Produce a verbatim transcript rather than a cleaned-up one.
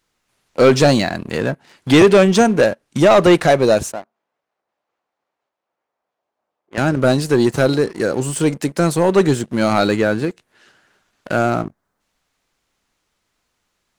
Öleceksin yani diyelim. Geri döneceksin de ya adayı kaybedersen. Yani bence de yeterli ya, uzun süre gittikten sonra o da gözükmüyor hale gelecek. Ee,